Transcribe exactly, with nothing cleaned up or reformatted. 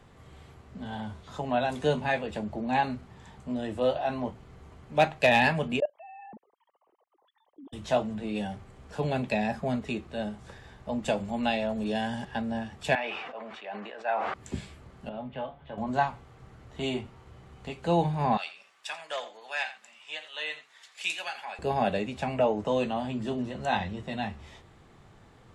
À, không nói là ăn cơm, hai vợ chồng cùng ăn. Người vợ ăn một bát cá, một đĩa. Người chồng thì không ăn cá, không ăn thịt. Ông chồng hôm nay ông ấy ăn chay, ông chỉ ăn đĩa rau. Rồi ông chồng, chồng ăn rau. Thì cái câu hỏi trong đầu của các bạn hiện lên, khi các bạn hỏi câu hỏi đấy thì trong đầu tôi nó hình dung diễn giải như thế này.